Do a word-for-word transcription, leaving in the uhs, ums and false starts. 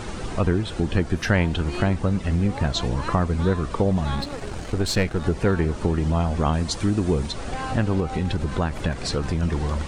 Others will take the train to the Franklin and Newcastle or Carbon River coal mines for the sake of the thirty or forty mile rides through the woods and a look into the black depths of the underworld.